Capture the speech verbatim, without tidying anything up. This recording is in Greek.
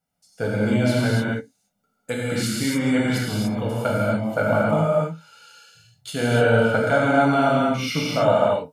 ταινίες με επιστήμη, επιστημονικό θέματα και θα κάνει ένα shoot out